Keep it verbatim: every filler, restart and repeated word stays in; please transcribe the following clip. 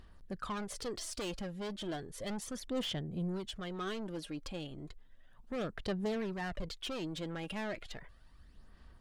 The constant state of vigilance and suspicion in which my mind was retained worked a very rapid change in my character.